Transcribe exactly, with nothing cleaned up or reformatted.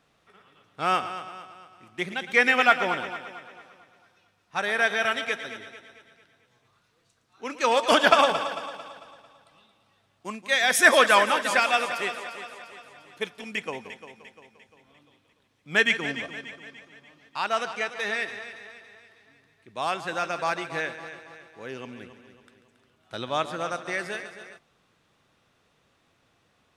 हाँ देखना कहने वाला कौन है, हरेरा गहरा नहीं कहता ये, उनके हो तो जाओ, उनके ऐसे हो जाओ ना जैसे आला थे, फिर तुम भी कहोगे, मैं भी कहूंगा। आला हज़रत कहते हैं कि बाल से ज्यादा बारीक है कोई गम नहीं, तलवार से ज्यादा तेज है